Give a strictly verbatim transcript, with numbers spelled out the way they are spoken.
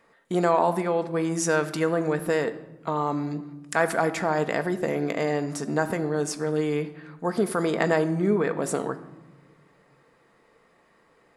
you know, all the old ways of dealing with it. Um, I've I tried everything, and nothing was really working for me, and I knew it wasn't working.